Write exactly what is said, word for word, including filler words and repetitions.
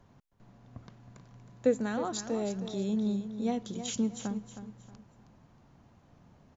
ты знала что я гений я отличница